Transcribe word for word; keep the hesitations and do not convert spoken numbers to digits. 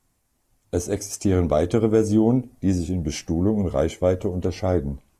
Es existieren weitere Versionen, die sich in Bestuhlung und Reichweite unterscheiden.